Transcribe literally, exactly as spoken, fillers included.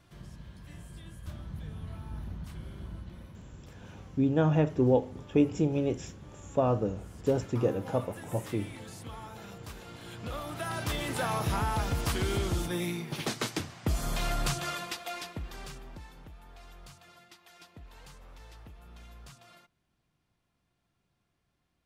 We now have to walk twenty minutes farther just to get a cup of coffee. No, that means I'll have to leave.